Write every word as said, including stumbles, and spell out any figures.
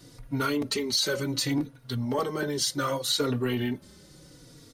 nineteen seventeen, the monument is now celebrating